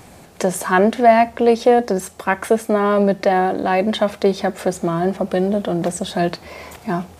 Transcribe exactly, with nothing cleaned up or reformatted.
das Handwerkliche, das Praxisnahe mit der Leidenschaft, die ich habe fürs Malen, verbindet. Und das ist halt ja